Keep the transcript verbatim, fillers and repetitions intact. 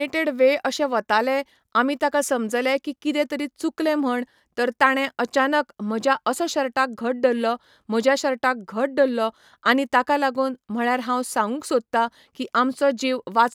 वेळ अशें वताले आमी ताका समजलें की कितें तरी चुकलें म्हण तर ताणें अचानक म्हज्या असो शर्टाक घट धरलो म्हज्या शर्टाक घट धरलो आनी ताका लागून म्हळ्यार हांव सांगूंक सोदतां की आमचो जीव वाच